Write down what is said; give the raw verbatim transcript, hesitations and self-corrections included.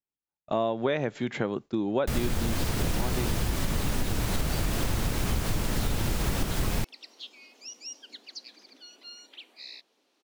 Uh, where have you traveled to? What do you do in the morning?